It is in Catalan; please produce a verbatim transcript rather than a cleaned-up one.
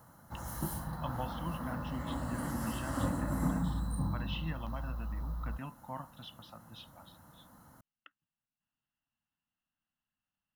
Amb els seus grans ulls llagrimosa i tendres, pareixia la Mare de Déu que té el cor traspassat d'espases.